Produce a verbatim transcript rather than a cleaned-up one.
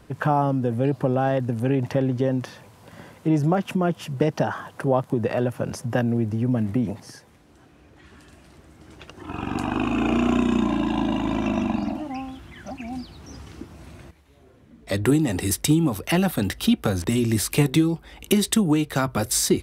calm, they're very polite, they're very intelligent. It is much, much better to work with the elephants than with human beings. Edwin and his team of elephant keepers' daily schedule is to wake up at six